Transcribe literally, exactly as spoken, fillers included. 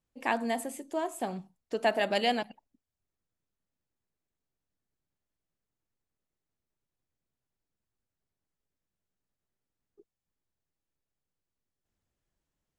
complicado nessa situação. Tu tá trabalhando?